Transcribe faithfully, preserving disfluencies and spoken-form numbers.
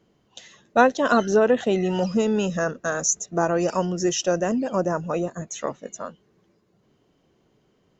بلکه ابزار خیلی مهمی هم است برای آموزش دادن به آدم‌های اطرافتان.